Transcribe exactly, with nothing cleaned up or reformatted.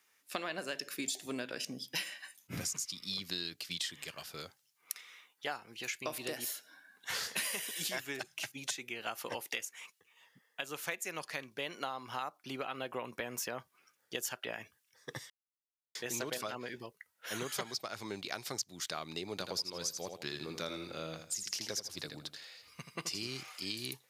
von meiner Seite quietscht, wundert euch nicht. Das ist die evil Quietsche-Giraffe. Ja, wir spielen auf wieder Death. Die evil Quietsche-Giraffe auf Death. Also falls ihr noch keinen Bandnamen habt, liebe Underground-Bands, ja, jetzt habt ihr einen. Bester Bandname überhaupt. Im Notfall muss man einfach mal die Anfangsbuchstaben nehmen und daraus ein neues Wort bilden und dann äh, klingt das auch wieder gut. T, E,